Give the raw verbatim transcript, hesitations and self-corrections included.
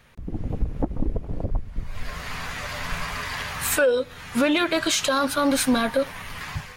Phil, will you take a stance on this matter?